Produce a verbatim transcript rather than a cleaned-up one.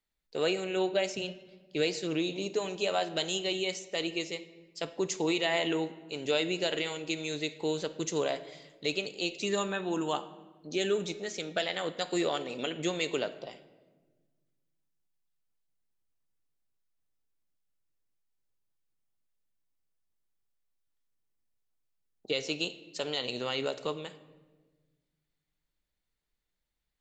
तो वही उन लोगों का सीन कि भाई सुरीली तो उनकी आवाज बनी गई है इस तरीके से, सब कुछ हो ही रहा है, लोग एंजॉय भी कर रहे हैं उनके म्यूजिक को, सब कुछ हो रहा है। लेकिन एक चीज और मैं बोलूँगा, ये लोग जितने सिंपल है ना उतना कोई और नहीं, मतलब जो मेरे को लगता है। जैसे कि समझा नहीं तुम्हारी बात को अब मैं।